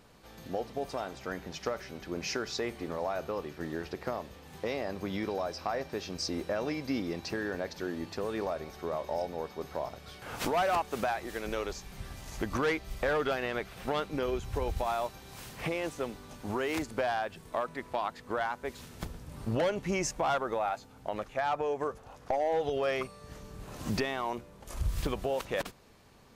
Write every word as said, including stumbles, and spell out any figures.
multiple times during construction to ensure safety and reliability for years to come. And we utilize high-efficiency L E D interior and exterior utility lighting throughout all Northwood products. Right off the bat, you're going to notice the great aerodynamic front nose profile, handsome raised badge, Arctic Fox graphics, one-piece fiberglass on the cab over all the way down to the bulkhead.